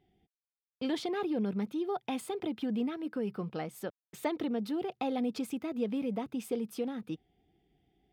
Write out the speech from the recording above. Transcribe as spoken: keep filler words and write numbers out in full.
Lo scenario normativo è sempre più dinamico e complesso. Sempre maggiore è la necessità di avere dati selezionati,